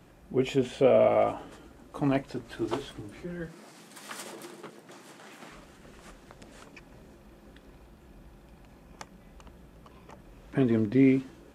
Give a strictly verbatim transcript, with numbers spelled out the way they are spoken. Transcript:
which is uh, connected to this computer. Pentium D